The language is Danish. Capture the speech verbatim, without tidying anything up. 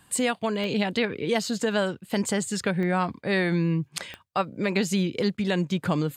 til at runde af her. Det, jeg synes, det har været fantastisk at høre om. Øhm, og man kan sige, at elbilerne de er kommet